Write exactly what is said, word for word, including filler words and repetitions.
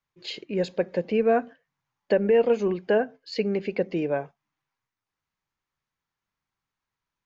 i expectativa també resulta significativa.